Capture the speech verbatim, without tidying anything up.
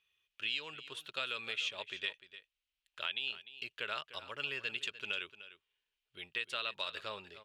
Pre owned పుస్తకాలు అమ్మే shop ఇదే, కానీ ఇక్కడ అమ్మడం లేదని చెప్తున్నారు. వింటే చాలా బాధగా ఉంది.